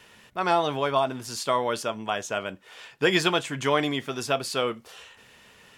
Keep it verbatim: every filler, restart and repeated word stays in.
I'm Allen Voivod, and this is Star Wars seven by seven. Thank you so much for joining me for this episode.